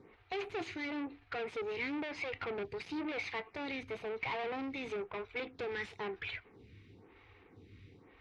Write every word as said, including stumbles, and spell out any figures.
Estos fueron considerándose como posibles factores desencadenantes de un conflicto más amplio.